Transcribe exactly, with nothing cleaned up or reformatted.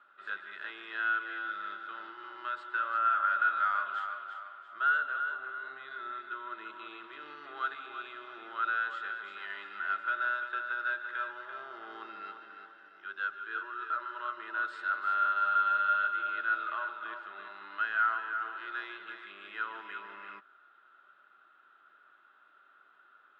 أيام ثم استوى على العرش ما لكم من دونه من ولي ولا شفيع أفلا تتذكرون يدبر الأمر من السماء إلى الأرض ثم يعرج إليه في يوم